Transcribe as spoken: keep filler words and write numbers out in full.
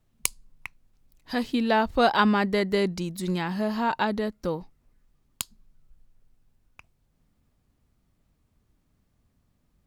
Xexi la ƒe amadede ɖi dunyaheha aɖe tɔ.